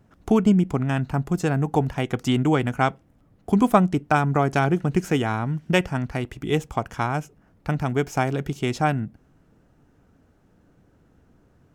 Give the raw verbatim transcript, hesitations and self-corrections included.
ผู้ที่มีผลงานทำพจนานุกรมไทยกับจีนด้วยนะครับคุณผู้ฟังติดตามรอยจารึกบันทึกสยามได้ทางไทย พี บี เอส Podcast ทั้งทางเว็บไซต์และแอปพลิเคชัน